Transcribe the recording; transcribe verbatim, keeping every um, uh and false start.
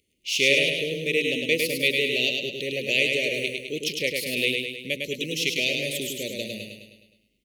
ਸ਼ਹਿਰਾਂ ਤੋਂ ਮੇਰੇ ਲੰਬੇ ਸਮੇਂ ਦੇ ਲਾਭ ਉੱਤੇ ਲਗਾਏ ਜਾ ਰਹੇ ਉੱਚ ਟੈਕਸਾਂ ਲਈ ਮੈਂ ਖੁਦ ਨੂੰ ਸ਼ਿਕਾਰ ਮਹਿਸੂਸ ਕਰਦਾ ਹਾਂ।